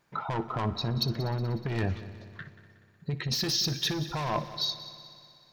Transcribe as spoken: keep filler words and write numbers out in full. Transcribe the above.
Whole content of Wine or Beer. It consists of two parts.